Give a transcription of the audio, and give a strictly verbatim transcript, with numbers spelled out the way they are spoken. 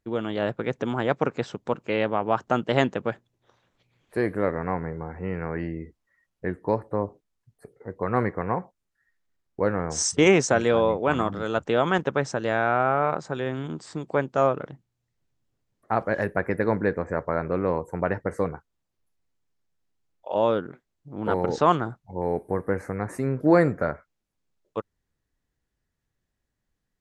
Y bueno, ya después que estemos allá, porque eso, porque va bastante gente, pues. Sí, claro, no, me imagino. Y el costo económico, ¿no? Bueno, Sí, ni tan salió, bueno, económico. relativamente, pues salía, salió en cincuenta dólares. Ah, pe- el paquete completo, o sea, pagándolo, son varias personas. O una O, persona. o por persona cincuenta.